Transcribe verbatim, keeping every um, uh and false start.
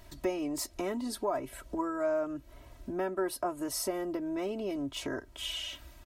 Baines and his wife were um, members of the Sandemanian Church.